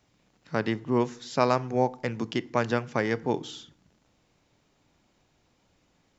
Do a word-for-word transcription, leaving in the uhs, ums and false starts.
Cardiff Grove Salam Walk and Bukit Panjang Fire Post